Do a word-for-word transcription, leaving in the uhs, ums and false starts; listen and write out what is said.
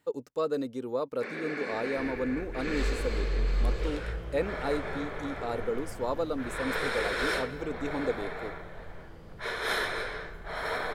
ಉತ್ಪಾದನೆಗಿರುವ ಪ್ರತಿಯೊಂದು ಆಯಾಮವನ್ನೂ ಅನ್ವೇಷಿಸಬೇಕು ಮತ್ತು ಎನ್ಐಪಿಇಆರ್ ಗಳು ಸ್ವಾವಲಂಬಿ ಸಂಸ್ಥೆಗಳಾಗಿ ಅಭಿವೃದ್ಧಿ ಹೊಂದಬೇಕು.